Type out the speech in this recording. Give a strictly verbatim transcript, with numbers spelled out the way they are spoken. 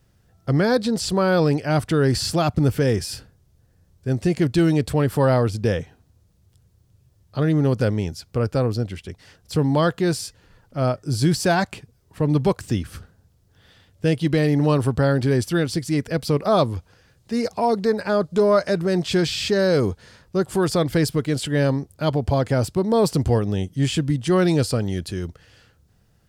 Imagine smiling after a slap in the face. Then think of doing it twenty-four hours a day. I don't even know what that means, but I thought it was interesting. It's from Marcus uh, Zusak from The Book Thief. Thank you, Banyan One, for powering today's three hundred sixty-eighth episode of the Ogden Outdoor Adventure Show. Look for us on Facebook, Instagram, Apple Podcasts, but most importantly, you should be joining us on YouTube.